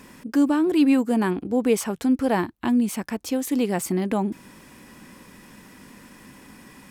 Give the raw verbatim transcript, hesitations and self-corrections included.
गोबां रिभिउ गोनां बबे सावथुनफोरा आंनि साखाथियाव सोलिगासिनो दं?